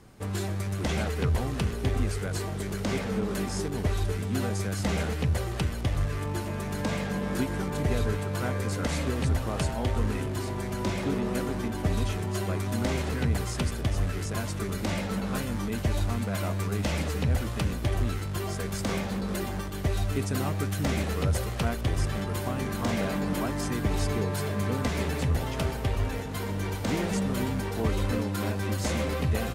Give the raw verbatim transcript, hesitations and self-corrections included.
which have their own amphibious vessels with capabilities similar to the U S S American. We come together to practice our skills across all domains, including everything from missions like humanitarian assistance and disaster relief to high-end major combat operations and everything in between, said Stone. It's an opportunity for us to practice and refine combat and life-saving skills and learn things from each other. U S Marine Corps Colonel Matthew C. Dan